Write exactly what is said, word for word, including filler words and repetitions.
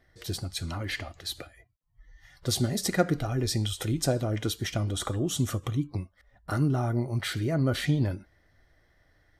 des Nationalstaates bei. Das meiste Kapital des Industriezeitalters bestand aus großen Fabriken, Anlagen und schweren Maschinen.